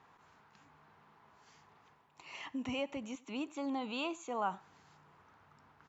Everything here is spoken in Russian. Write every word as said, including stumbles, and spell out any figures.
да это действительно весело